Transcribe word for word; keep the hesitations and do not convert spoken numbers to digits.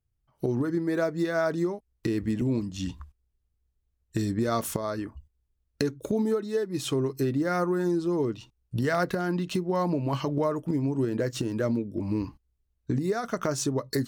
olw'ebimera byalyo ebirungi. Ebyafaayo. Ekkuumiro ly'ebisolo erya Rwenzori lyatandikibwa mu mwaka gwa lukumi mu lwenda kyenda mu gumu. Lyakakasibwa